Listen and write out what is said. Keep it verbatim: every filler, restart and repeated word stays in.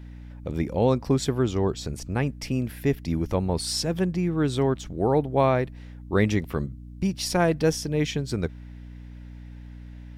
of the all-inclusive resort since nineteen fifty, with almost seventy resorts worldwide, ranging from beachside destinations in the